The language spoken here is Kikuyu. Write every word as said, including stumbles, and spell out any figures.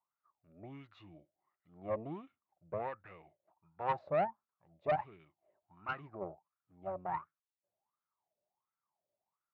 miji, nyeni, bebe, basa, jahe, marigo, nyama.